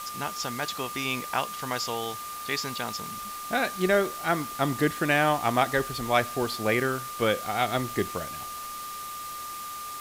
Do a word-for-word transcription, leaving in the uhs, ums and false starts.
Not some magical being out for my soul. Jason Johnson. Uh, you know, I'm I'm good for now. I might go for some Life Force later, but I, I'm good for right now.